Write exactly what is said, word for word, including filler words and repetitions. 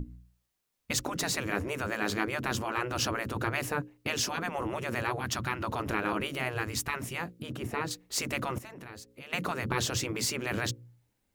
Escuchas el graznido de las gaviotas volando sobre tu cabeza, el suave murmullo del agua chocando contra la orilla en la distancia y quizás, si te concentras, el eco de pasos invisibles res-